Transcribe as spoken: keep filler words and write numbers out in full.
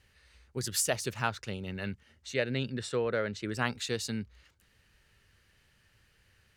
was obsessed with house cleaning, and she had an eating disorder and she was anxious, and